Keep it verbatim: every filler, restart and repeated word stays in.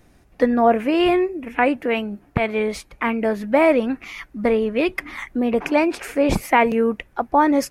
The Norwegian right-wing terrorist Anders Behring Breivik made a clenched fist salute upon his